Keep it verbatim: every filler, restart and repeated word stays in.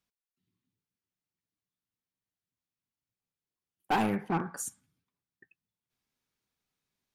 Firefox